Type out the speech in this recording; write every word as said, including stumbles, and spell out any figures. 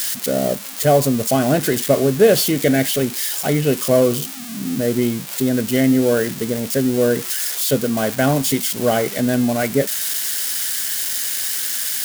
text uh, tells them the final entries. But with this, you can actually, I usually close maybe the end of January, beginning of February, so that my balance sheet's right. And then when I get